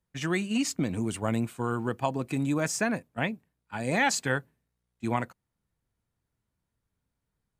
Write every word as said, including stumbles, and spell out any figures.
Marjorie Eastman, who was running for Republican U S Senate, right? I asked her, do you want to